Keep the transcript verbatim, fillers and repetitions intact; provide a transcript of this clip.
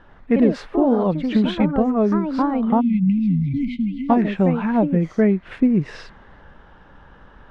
It is full of juicy bugs. I know. I shall have a great feast.